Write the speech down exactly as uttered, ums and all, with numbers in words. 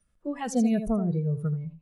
Who has any authority over me?